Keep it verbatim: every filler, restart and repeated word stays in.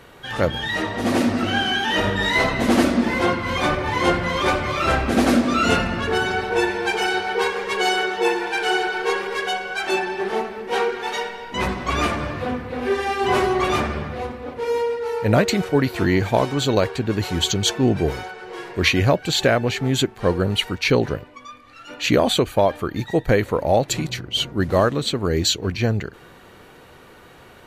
Très bon. In nineteen forty-three, Hogg was elected to the Houston School Board, where she helped establish music programs for children. She also fought for equal pay for all teachers, regardless of race or gender.